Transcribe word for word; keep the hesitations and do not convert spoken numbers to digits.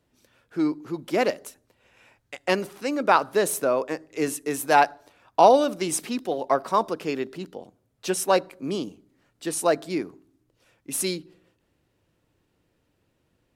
who, who get it. And the thing about this, though, is, is that all of these people are complicated people, just like me, just like you. You see,